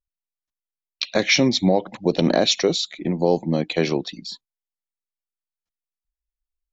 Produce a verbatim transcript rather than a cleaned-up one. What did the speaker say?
Actions marked with an asterisk involved no casualties.